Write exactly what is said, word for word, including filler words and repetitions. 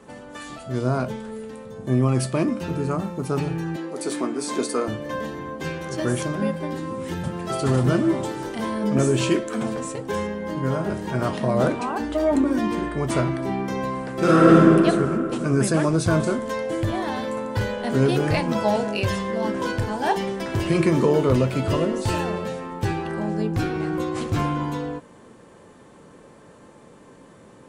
Look at that. And you want to explain what these are? What's other? What's this one? This is just a decoration. Just a ribbon. Just a ribbon. And another ship. Another ship. Look at that. And a heart. And a heart. Oh, magic. What's that? Yep. Ribbon. And the ribbon. Same on the center? Yeah. And ribbon. Pink and gold is lucky color. Pink and gold are lucky colors? So, gold ribbon.